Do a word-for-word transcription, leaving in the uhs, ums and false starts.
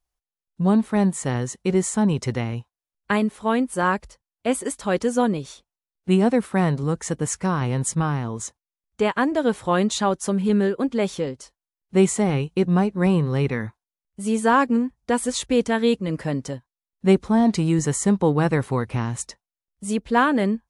One friend says, it is sunny today. Ein Freund sagt, es ist heute sonnig. The other friend looks at the sky and smiles. Der andere Freund schaut zum Himmel und lächelt. They say, it might rain later. Sie sagen, dass es später regnen könnte. They plan to use a simple weather forecast. Sie planen,